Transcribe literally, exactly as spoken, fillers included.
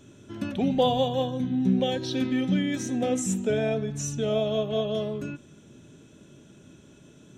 Туман, наче білизна, стелиться.